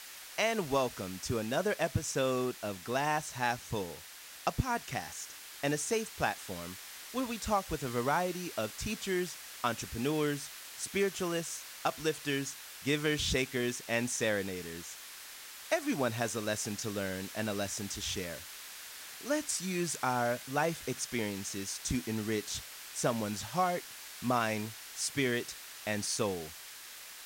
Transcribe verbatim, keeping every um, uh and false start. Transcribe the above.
And welcome to another episode of Glass Half Full, a podcast and a safe platform where we talk with a variety of teachers, entrepreneurs, spiritualists, uplifters, givers, shakers, and serenaders. Everyone has a lesson to learn and a lesson to share. Let's use our life experiences to enrich someone's heart, mind, spirit, and soul.